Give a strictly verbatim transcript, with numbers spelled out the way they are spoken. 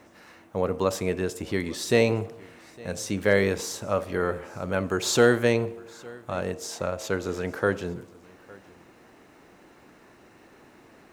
And what a blessing it is to hear you sing and see various of your uh, members serving. Uh, it uh, serves as an encouragement